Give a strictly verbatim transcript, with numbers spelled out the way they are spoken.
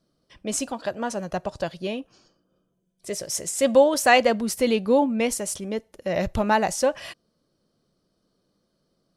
Mais si concrètement, ça ne t'apporte rien, c'est ça. C'est, c'est beau, ça aide à booster l'ego, mais ça se limite euh, pas mal à ça.